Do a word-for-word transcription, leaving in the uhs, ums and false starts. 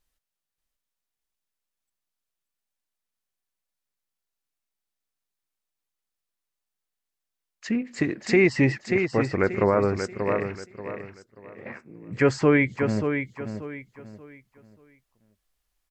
Sí, sí, sí, sí, sí, por supuesto, lo he probado, este, este, yo soy, yo soy, yo soy, yo soy,